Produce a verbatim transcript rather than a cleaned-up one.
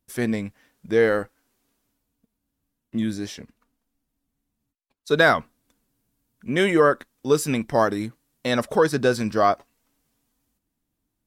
defending their musician. So now, New York listening party, and of course it doesn't drop.